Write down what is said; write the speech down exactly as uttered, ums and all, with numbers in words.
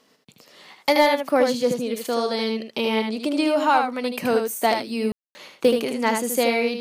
And then, of course, you just need to fill it in, and you can do however many coats that you think is necessary.